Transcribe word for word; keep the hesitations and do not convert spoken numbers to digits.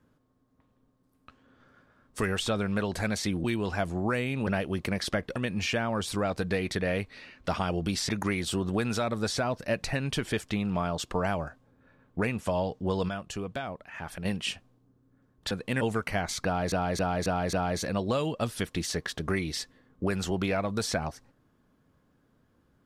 For your southern middle Tennessee, we will have rain. Tonight we can expect intermittent showers throughout the day today. The high will be six degrees with winds out of the south at ten to fifteen miles per hour. Rainfall will amount to about half an inch. To the inner overcast skies, eyes, eyes, eyes, eyes, and a low of fifty-six degrees. Winds will be out of the south